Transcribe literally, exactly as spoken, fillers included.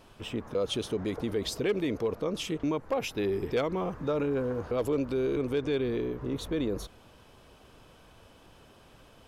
Și acest obiectiv extrem de important și mă paște teama, dar având în vedere experiența.